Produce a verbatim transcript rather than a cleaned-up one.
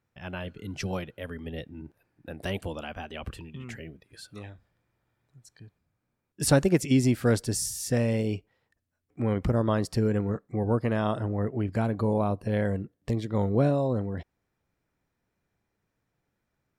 and I've enjoyed every minute, and, and thankful that I've had the opportunity mm. to train with you. So. Yeah, that's good. So I think it's easy for us to say when we put our minds to it and we're we're working out and we're we've got to go out there and things are going well and we're